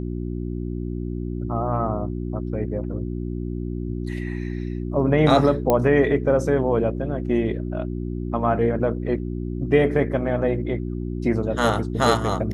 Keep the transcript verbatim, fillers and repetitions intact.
हाँ, आप सही कह रहे हो। अब नहीं आप मतलब पौधे एक तरह से वो हो जाते हैं ना कि अ, हमारे मतलब एक देख रेख करने वाला एक, एक चीज हो जाता है हाँ, कि इसको हाँ, देख रेख हाँ। करने